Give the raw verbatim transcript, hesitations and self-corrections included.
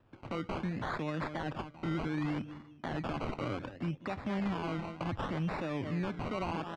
potent source that's really digestible. You definitely have options, so mix it up.